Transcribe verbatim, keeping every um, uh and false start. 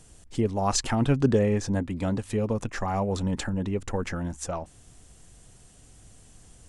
He had lost count of the days and had begun to feel that the trial was an eternity of torture in itself.